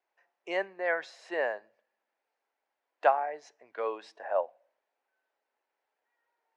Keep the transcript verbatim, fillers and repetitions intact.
in their sin, dies and goes to hell.